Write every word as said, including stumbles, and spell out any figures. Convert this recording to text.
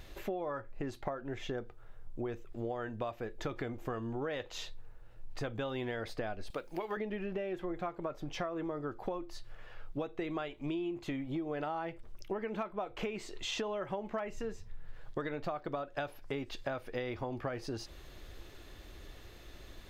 For his partnership with Warren Buffett took him from rich to billionaire status. But what we're going to do today is we're going to talk about some Charlie Munger quotes, what they might mean to you and I. We're going to talk about Case-Shiller home prices. We're going to talk about F H F A home prices.